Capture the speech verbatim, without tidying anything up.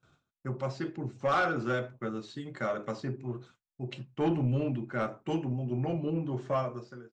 Eu passei por várias épocas assim, cara. Eu passei por o que todo mundo, cara, todo mundo no mundo fala da seleção